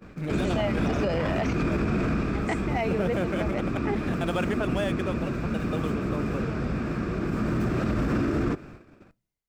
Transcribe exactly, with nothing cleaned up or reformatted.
ايوه انا برميه في الميه كده وخلاص، حتى الدبل بالظبط.